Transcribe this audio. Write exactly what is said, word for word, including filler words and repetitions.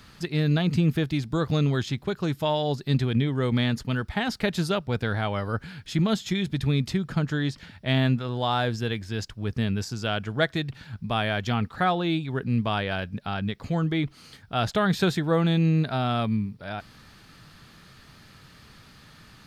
in nineteen fifties Brooklyn, where she quickly falls into a new romance. When her past catches up with her, however, she must choose between two countries and the lives that exist within. This is uh, directed by uh, John Crowley, written by uh, uh, Nick Hornby, uh, starring Saoirse Ronan. Um, uh,